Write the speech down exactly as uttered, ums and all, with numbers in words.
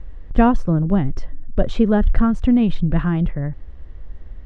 Jocelyn went, but she left consternation behind her.